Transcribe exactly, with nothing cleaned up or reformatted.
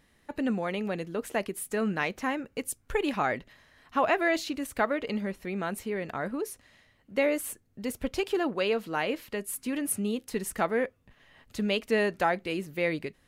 Up in the morning when it looks like it's still nighttime, it's pretty hard. However, as she discovered in her three months here in Aarhus, there is this particular way of life that students need to discover to make the dark days very good.